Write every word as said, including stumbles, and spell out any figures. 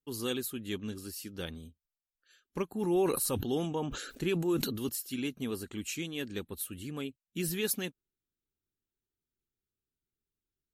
в зале судебных заседаний. Прокурор с опломбом требует двадцатилетнего заключения для подсудимой, известной